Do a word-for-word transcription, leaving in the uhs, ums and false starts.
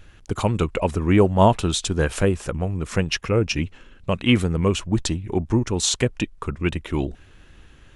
The conduct of the real martyrs to their faith among the French clergy, not even the most witty or brutal sceptic could ridicule.